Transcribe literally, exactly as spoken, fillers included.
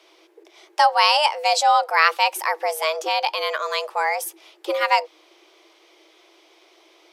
The way visual graphics are presented in an online course can have a